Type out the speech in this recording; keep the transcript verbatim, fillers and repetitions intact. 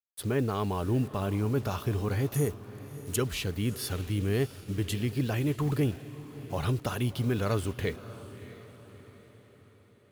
میں نامعلوم پاریوں میں داخل ہو رہے تھے جب شدید سردی میں بجلی کی لائنیں ٹوٹ گئیں اور ہم تاریکی میں لرز اٹھے۔